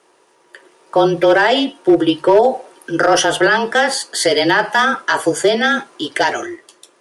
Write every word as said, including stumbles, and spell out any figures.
Con Toray publicó "Rosas blancas", "Serenata", "Azucena" y "Carol".